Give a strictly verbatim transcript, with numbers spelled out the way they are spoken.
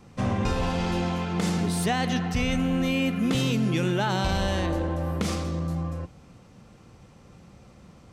You said you didn't need me in your life.